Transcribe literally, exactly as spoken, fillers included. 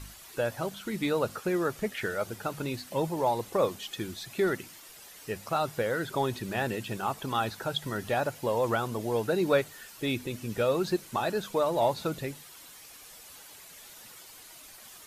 that helps reveal a clearer picture of the company's overall approach to security. If Cloudflare is going to manage and optimize customer data flow around the world anyway, the thinking goes it might as well also take